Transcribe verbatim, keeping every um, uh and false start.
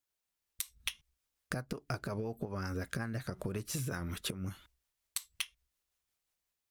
Kato akabaho kubanza kandi akakora ekizaamu kimwe.